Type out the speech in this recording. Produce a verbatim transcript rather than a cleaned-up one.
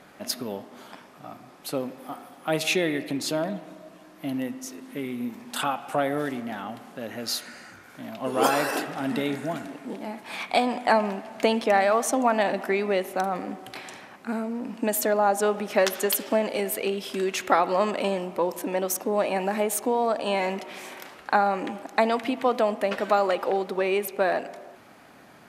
at school. Um, so I share your concern, and it's a top priority now that has you know, arrived on day one. Yeah, and um, thank you. I also want to agree with um, um, Mister Lazo, because discipline is a huge problem in both the middle school and the high school. And um, I know people don't think about like old ways, but